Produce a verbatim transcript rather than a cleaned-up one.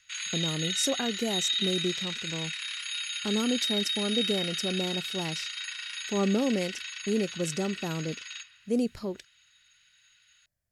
Anami, so our guest may be comfortable. Anami transformed again into a man of flesh. For a moment, Enoch was dumbfounded. Then he poked